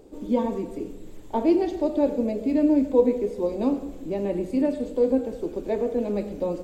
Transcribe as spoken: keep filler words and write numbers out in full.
Јазици. А веднаш потоа аргументирано и повеќе својно ја анализира состојбата со употребата на македонски